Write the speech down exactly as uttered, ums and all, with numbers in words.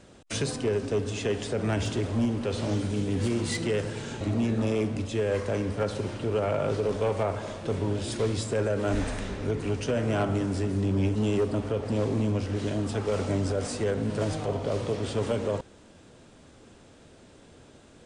Wszystkie te dzisiaj czternaście gmin to są gminy wiejskie, gminy, gdzie ta infrastruktura drogowa to był swoisty element wykluczenia, między innymi niejednokrotnie uniemożliwiającego organizację transportu autobusowego.